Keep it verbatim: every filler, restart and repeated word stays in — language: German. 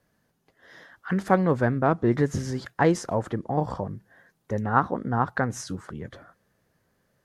Anfang November bildete sich Eis auf dem Orchon, der nach und nach ganz zufriert.